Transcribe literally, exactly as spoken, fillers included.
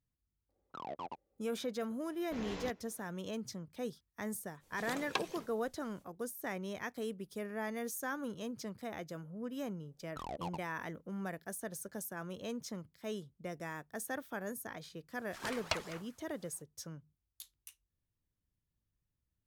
Yaushe jamhuriyar Nijar ta sami 'yancin kai? Amsa: a ranar uku ga watan Agusta ne aka yi bikin ranar samun 'yancin kai a jamhuriyar Nijar, inda al'ummar ƙasar suka samu 'yancin kai daga ƙasar Faransa a shekarar alif da ɗari tara da sittin.